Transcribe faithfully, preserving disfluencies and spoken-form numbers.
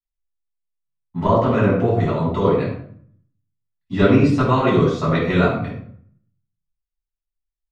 Valtameren pohja on toinen. Ja niissä varjoissa me elämme.